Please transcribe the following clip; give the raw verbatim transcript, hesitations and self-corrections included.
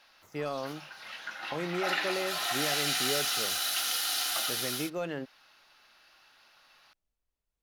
Hoy miércoles, día veintiocho. Les bendigo en el